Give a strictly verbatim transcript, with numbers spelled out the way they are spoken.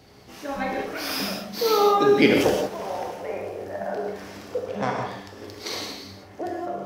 Beautiful.